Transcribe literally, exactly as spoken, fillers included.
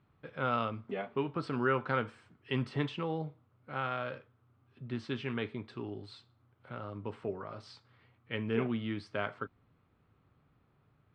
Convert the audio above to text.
Um, yeah. But we'll put some real kind of intentional uh, decision-making tools um, before us, and then yeah. we use that for